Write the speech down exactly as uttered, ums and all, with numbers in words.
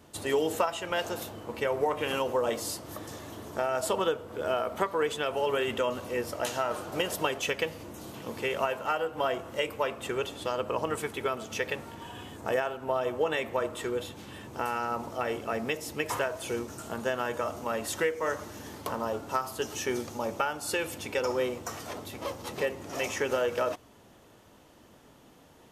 It's the old-fashioned method, okay, of working it over ice. Uh, some of the uh, preparation I've already done is I have minced my chicken. Okay, I've added my egg white to it, so I had about one hundred fifty grams of chicken. I added my one egg white to it. Um, I, I mixed, mixed that through, and then I got my scraper and I passed it through my band sieve to get away, to, to get make sure that I got